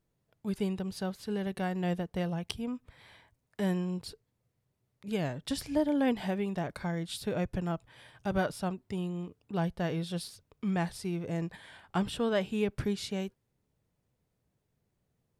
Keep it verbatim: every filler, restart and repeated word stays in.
within themselves to let a guy know that they like him. And yeah, just let alone having that courage to open up about something like that is just massive. And I'm sure that he appreciates